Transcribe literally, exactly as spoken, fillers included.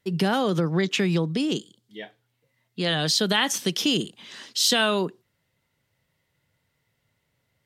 go, the richer you'll be. Yeah. You know, so that's the key. So